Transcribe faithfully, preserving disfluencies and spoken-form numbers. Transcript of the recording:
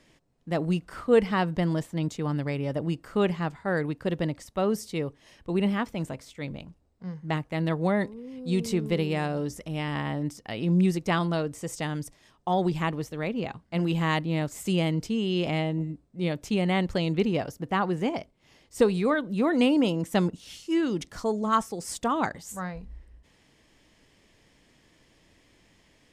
that we could have been listening to on the radio, that we could have heard, we could have been exposed to, but we didn't have things like streaming. Mm. Back then, there weren't Ooh. YouTube videos and uh, music download systems. All we had was the radio, and we had, you know, C N T and, you know, T N N playing videos, but that was it. So you're you're naming some huge, colossal stars. Right.